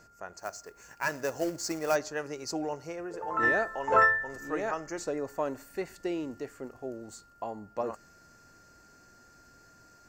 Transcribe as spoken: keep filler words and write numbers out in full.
Fantastic. And the Hall simulator and everything, it's all on here, is it? On the, yeah. on the, on the three hundred? Yeah. So you'll find fifteen different halls on both. Right.